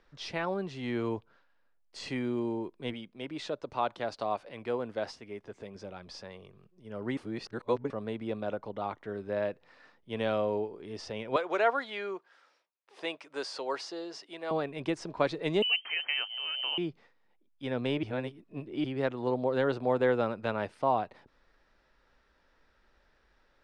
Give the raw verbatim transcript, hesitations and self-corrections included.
challenge you to maybe maybe shut the podcast off and go investigate the things that I'm saying. You know, read from maybe a medical doctor that, you know, is saying whatever you think the source is, you know, and, and get some questions. And you, you know, maybe he had a little more. There was more there than than I thought.